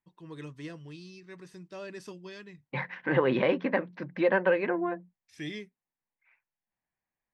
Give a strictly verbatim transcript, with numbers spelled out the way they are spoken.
Como que los veía muy representados en esos weones. Me voy ahí, que tus tíos eran rockeros, weón. Sí.